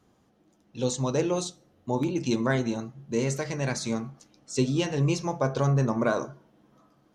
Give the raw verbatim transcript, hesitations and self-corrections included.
Los modelos Mobility y Radeon de esta generación seguían el mismo patrón de nombrado.